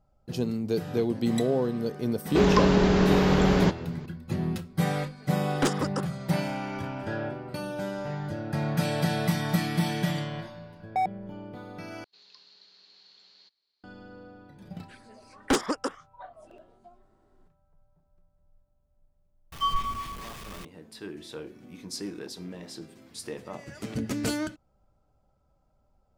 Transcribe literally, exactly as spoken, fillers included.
Imagine that there would be more in the in the future. Too, so you can see that there's a massive step up.